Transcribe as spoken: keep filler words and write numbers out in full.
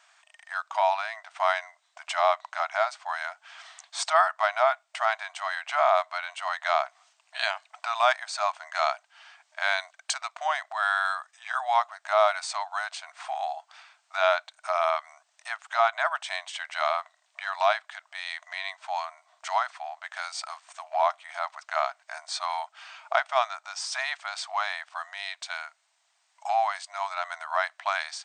you're calling to find the job God has for you, start by not trying to enjoy your job, but enjoy God. Yeah. Delight yourself in God. And to the point where your walk with God is so rich and full that um, if God never changed your job, your life could be meaningful and joyful because of the walk you have with God. And so I found that the safest way for me to always know that I'm in the right place